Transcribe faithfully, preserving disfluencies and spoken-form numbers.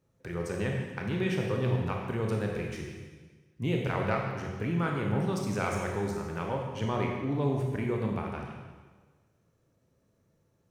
Prirodzene a nemiešať do neho nadprirodzené príčiny. Nie je pravda, že prijímanie možností zázrakov znamenalo, že mali úlohu v prírodnom bádaní.